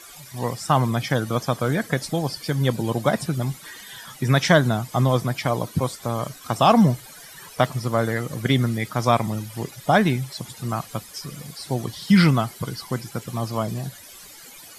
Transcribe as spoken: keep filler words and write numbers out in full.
в самом начале двадцатого века это слово совсем не было ругательным. Изначально оно означало просто казарму, так называли временные казармы в Италии. Собственно, от слова «хижина» происходит это название.